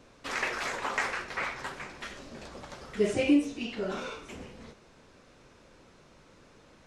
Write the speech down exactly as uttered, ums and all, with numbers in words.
The second speaker